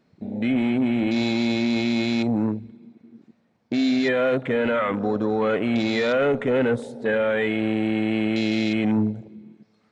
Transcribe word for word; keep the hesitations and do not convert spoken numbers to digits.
الدين إياك نعبد وإياك نستعين